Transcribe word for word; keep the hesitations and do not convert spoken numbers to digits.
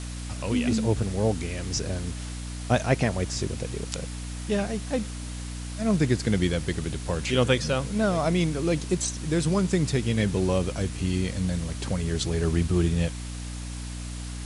Oh yeah. These open world games, and I, I can't wait to see what they do with it. Yeah, I, I, I don't think it's going to be that big of a departure. You don't think so? No, I mean, like it's there's one thing taking a beloved I P and then like twenty years later rebooting it.